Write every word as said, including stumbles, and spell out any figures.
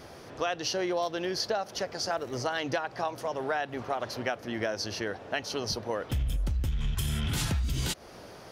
Glad to show you all the new stuff. Check us out at the Zine dot com for all the rad new products we got for you guys this year. Thanks for the support.